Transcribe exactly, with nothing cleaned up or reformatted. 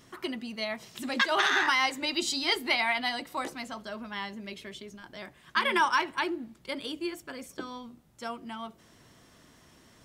not gonna be there, because if I don't open my eyes, maybe she is there, and I like force myself to open my eyes and make sure she's not there. I don't know, I, I'm an atheist, but I still don't know if